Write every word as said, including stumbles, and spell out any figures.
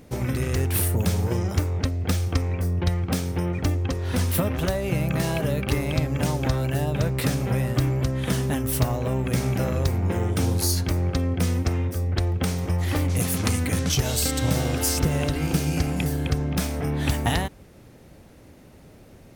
Did fool for playing at a game no one ever can win and following the rules. If we could just hold steady.